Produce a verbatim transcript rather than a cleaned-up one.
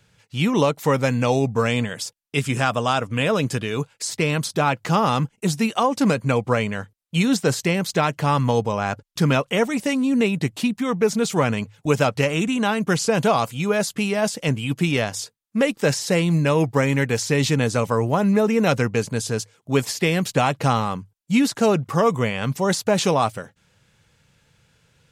You look for the no-brainers. If you have a lot of mailing to do, Stamps dot com is the ultimate no-brainer. Use the Stamps dot com mobile app to mail everything you need to keep your business running with up to eighty-nine percent off U S P S and U P S. Make the same no-brainer decision as over one million other businesses with Stamps dot com. Use code PROGRAM for a special offer.